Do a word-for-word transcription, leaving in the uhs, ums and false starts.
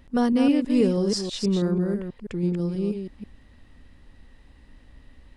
My native hills, she murmured dreamily.